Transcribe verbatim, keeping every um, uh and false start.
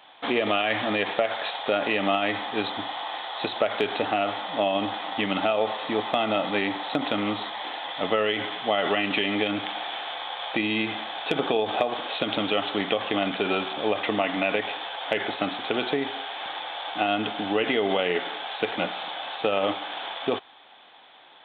E M I and the effects that E M I is suspected to have on human health, you'll find that the symptoms are very wide-ranging, and the typical health symptoms are actually documented as electromagnetic hypersensitivity and radio wave sickness. So